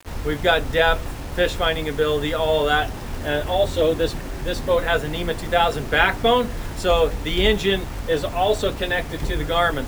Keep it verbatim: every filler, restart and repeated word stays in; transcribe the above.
We've got depth, fish finding ability, all of that. And also this, this boat has a NEMA two thousand backbone, so the engine is also connected to the Garmin.